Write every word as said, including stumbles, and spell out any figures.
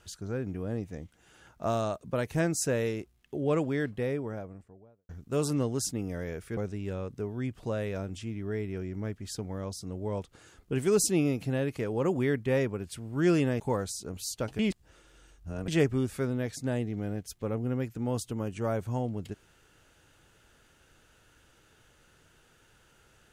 because I didn't do anything. Uh, but I can say what a weird day we're having for weather. Those in the listening area, if you're the uh, the replay on G D Radio, you might be somewhere else in the world. But if you're listening in Connecticut, what a weird day, but it's really nice. Of course, I'm stuck in a D J booth for the next ninety minutes, but I'm going to make the most of my drive home with the